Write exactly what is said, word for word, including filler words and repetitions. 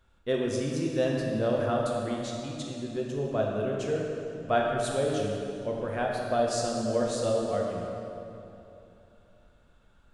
It was easy then to know how to reach each individual by literature, by persuasion, or perhaps by some more subtle argument.